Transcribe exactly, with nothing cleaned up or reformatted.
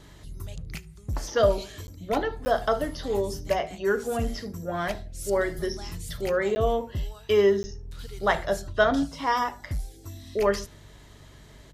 So one of the other tools that you're going to want for this tutorial is like a thumbtack or